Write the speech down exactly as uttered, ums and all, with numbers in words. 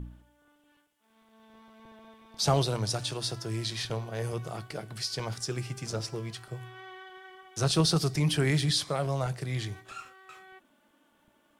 Samozrejme, začalo sa to Ježišom a jeho, ak, ak by ste ma chceli chytiť za slovíčko. Začalo sa to tým, čo Ježiš spravil na kríži.